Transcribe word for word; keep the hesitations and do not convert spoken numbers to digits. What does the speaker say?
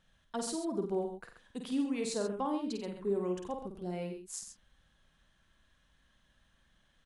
I saw the book, a curious old binding and queer old copper plates.